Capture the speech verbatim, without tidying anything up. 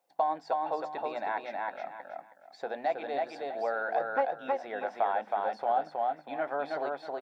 Spawn's supposed to be an action hero. So the negatives were a bit easier to find for this one. Universally